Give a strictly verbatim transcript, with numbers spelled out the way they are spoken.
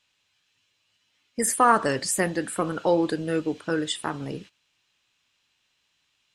His father descended from an old and noble Polish family.